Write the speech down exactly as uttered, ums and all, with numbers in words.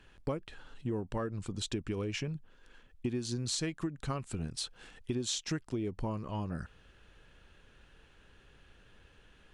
But, your pardon for the stipulation, it is in sacred confidence, it is strictly upon honor.